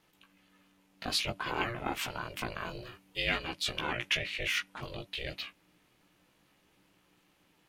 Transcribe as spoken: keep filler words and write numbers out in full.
Das Lokal war von Anfang an eher national-tschechisch konnotiert.